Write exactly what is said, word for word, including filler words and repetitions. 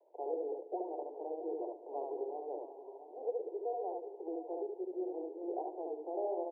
Коллеги умер в Каратеже два года назад. Игорь детально описывает события первых дней осады Сараева